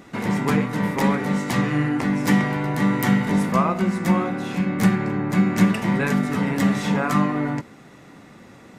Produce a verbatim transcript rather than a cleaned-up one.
He's waiting for his chance. His father's watch left him in the shower.